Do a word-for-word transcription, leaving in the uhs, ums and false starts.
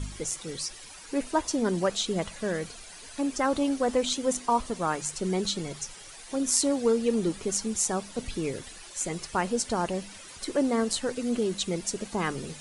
sisters, reflecting on what she had heard, and doubting whether she was authorized to mention it, when Sir William Lucas himself appeared, sent by his daughter, to announce her engagement to the family.